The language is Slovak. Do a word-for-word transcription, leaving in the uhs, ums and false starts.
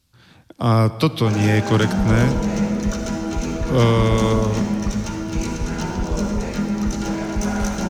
A toto nie je korektné. Uh,